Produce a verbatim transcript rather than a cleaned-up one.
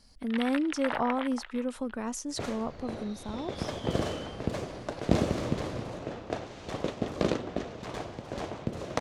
And then did all these beautiful grasses grow up of themselves?